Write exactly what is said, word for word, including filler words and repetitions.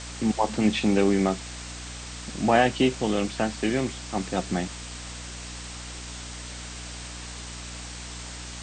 Matın içinde uyumak. Bayağı keyif alıyorum. Sen seviyor musun kamp yapmayı?